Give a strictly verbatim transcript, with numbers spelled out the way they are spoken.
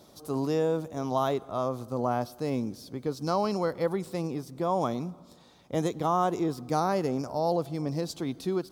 to live in light of the last things. Because knowing where everything is going and that God is guiding all of human history to its